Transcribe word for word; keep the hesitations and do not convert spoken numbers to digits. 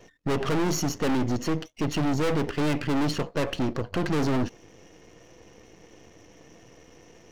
Les premiers systèmes éditiques utilisaient des préimprimés sur papier pour toutes les zones.